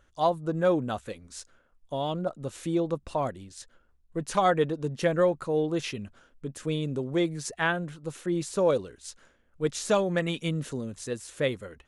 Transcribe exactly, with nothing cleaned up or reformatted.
of the Know-Nothings on the field of parties retarded the general coalition between the Whigs and the Free Soilers, which so many influences favored.